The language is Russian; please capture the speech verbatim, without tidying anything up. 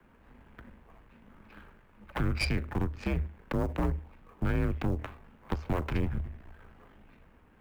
Включи крути попой на ютуб, посмотри.